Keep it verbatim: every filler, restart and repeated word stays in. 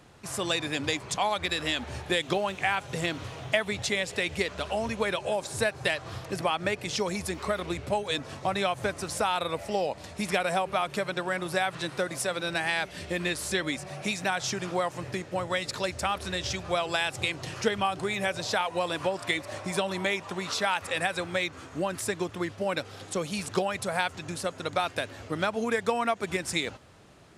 Isolated him. They've targeted him. They're going after him every chance they get. The only way to offset that is by making sure he's incredibly potent on the offensive side of the floor. He's got to help out Kevin Durant, who's averaging thirty-seven and a half in this series. He's not shooting well from three-point range. Klay Thompson didn't shoot well last game. Draymond Green hasn't shot well in both games. He's only made three shots and hasn't made one single three-pointer. So he's going to have to do something about that. Remember who they're going up against here.